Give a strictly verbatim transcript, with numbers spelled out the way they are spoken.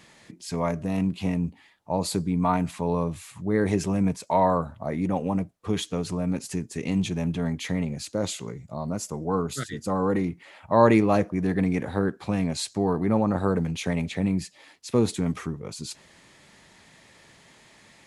So I then can also be mindful of where his limits are. Uh, you don't want to push those limits to to injure them during training, especially. Um, that's the worst. Right. It's already already likely they're going to get hurt playing a sport. We don't want to hurt them in training. Training's supposed to improve us. It's